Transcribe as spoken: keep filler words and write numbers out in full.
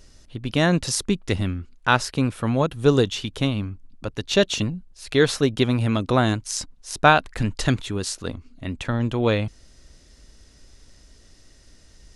He began to speak to him, asking from what village he came, but the Chechen, scarcely giving him a glance, spat contemptuously and turned away.